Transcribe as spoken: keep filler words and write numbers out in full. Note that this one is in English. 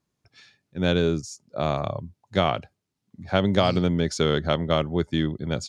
and that is um, God. Having God in the mix of it, having God with you in that